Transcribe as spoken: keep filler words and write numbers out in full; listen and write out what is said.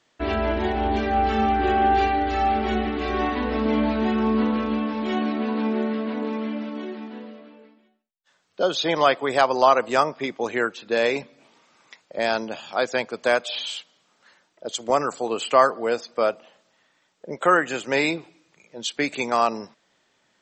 It does seem like we have a lot of young people here today, and I think that that's, that's wonderful to start with, but it encourages me in speaking on